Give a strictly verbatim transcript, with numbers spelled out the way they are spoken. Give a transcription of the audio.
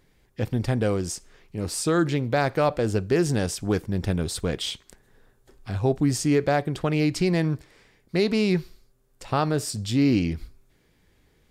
if Nintendo is, you know, surging back up as a business with Nintendo Switch. I hope we see it back in twenty eighteen, and maybe Thomas G